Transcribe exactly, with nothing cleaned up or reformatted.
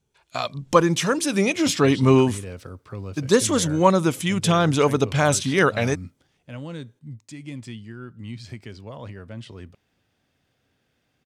Uh, but in terms of the interest rate move, this was one of the few times over the past year. Um, and it and I want to dig into your music as well here eventually.